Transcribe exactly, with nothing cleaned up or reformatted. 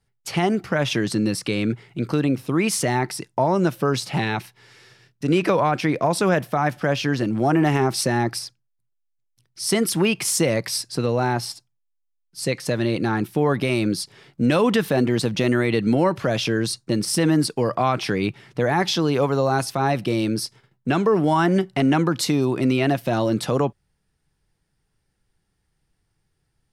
ten pressures in this game, including three sacks, all in the first half. Denico Autry also had five pressures and one and a half sacks. Since week six, so the last six, seven, eight, nine, four games, no defenders have generated more pressures than Simmons or Autry. They're actually, over the last five games, number one and number two in the N F L in total